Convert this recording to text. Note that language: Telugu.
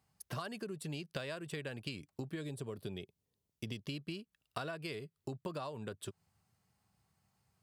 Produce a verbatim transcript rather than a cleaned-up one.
స్థానిక రుచిని తయారు చేయడానికి ఉపయోగించబడుతుంది, ఇది తీపి, అలాగే ఉప్పగా ఉండచ్చు.